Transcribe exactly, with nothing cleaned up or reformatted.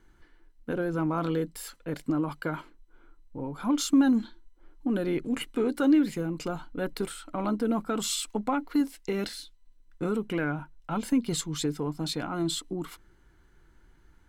með rauðan varalit, eyrnalokka og hálsmenn. Hún er í úlpu utan yfir því að náttúrulega vetur á landinu okkar og bakvið er örugglega Alþingishúsið þó að það sé aðeins úr.